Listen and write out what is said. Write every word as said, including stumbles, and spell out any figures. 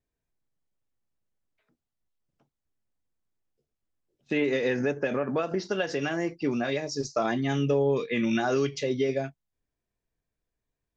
Sí, e- es de terror. ¿Vos has visto la escena de que una vieja se está bañando en una ducha y llega?